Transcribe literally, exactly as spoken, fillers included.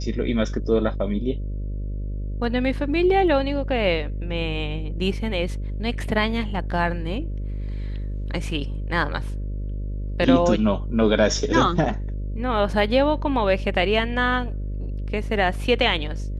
decirlo, y más que todo la familia. Bueno, en mi familia lo único que me dicen es, ¿no extrañas la carne? Así, nada más. Y Pero tú no, no, gracias. No, no, o sea, llevo como vegetariana, ¿qué será? Siete años.